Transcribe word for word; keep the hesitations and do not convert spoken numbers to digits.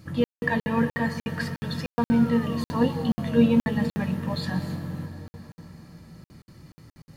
y el calor casi exclusivamente del sol incluyen a las mariposas.